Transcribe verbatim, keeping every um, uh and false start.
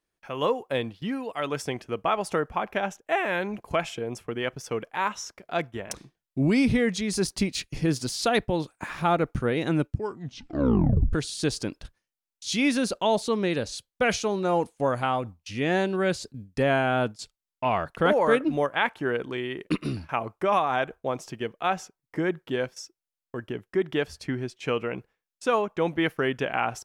Hello, and you are listening to the Bible Story Podcast and questions for the episode Ask Again. We hear Jesus teach his disciples how to pray and the importance of persistent. Jesus also made a special note for how generous dads are. Correct, Or, Braden? More accurately, how God wants to give us good gifts or give good gifts to his children. So don't be afraid to ask